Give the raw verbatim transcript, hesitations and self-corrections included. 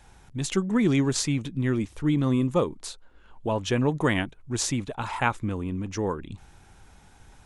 Mister Greeley received nearly three million votes, while General Grant received a half million majority.